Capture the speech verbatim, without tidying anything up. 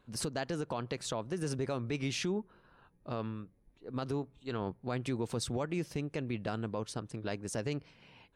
So that is the context of this. This has become a big issue. Um, Madhu, you know, why don't you go first? What do you think can be done about something like this? I think